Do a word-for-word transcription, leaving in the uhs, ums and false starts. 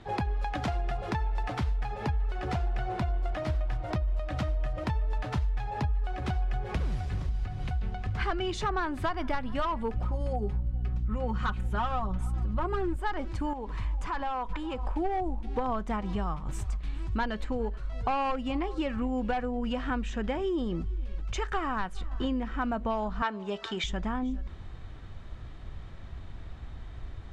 همیشه منظر دریا و کوه روح افزاست و منظر تو تلاقی کوه با دریاست. من و تو آینه روبروی هم شده ایم، چقدر این همه با هم یکی شدن.